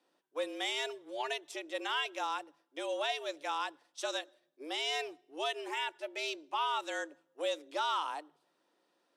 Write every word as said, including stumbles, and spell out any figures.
when man wanted to deny God, do away with God, so that man wouldn't have to be bothered with God.